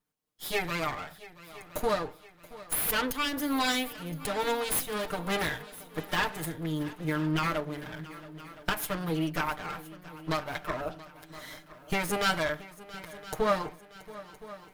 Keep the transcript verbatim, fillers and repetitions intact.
here they are. Quote, sometimes in life, you don't always feel like a winner, but that doesn't mean you're not a winner. That's from Lady Gaga. Love that girl. Here's another. Quote,